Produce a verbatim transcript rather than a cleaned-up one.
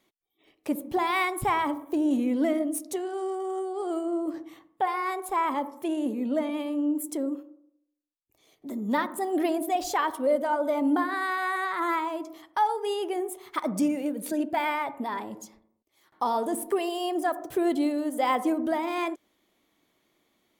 'Cause plants have feelings too. Plants have feelings too. The nuts and greens, they shout with all their might. Oh, vegans, how do you even sleep at night? All the screams of the produce as you blend.